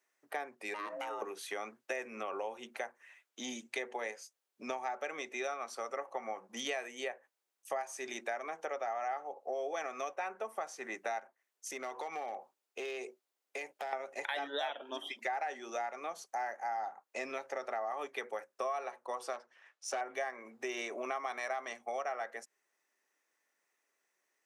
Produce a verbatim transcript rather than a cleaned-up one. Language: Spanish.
cantidad de evolución tecnológica y que pues nos ha permitido a nosotros como día a día facilitar nuestro trabajo, o bueno, no tanto facilitar, sino como eh, estar, ayudarnos, ayudarnos a, a, en nuestro trabajo, y que pues todas las cosas salgan de una manera mejor a la que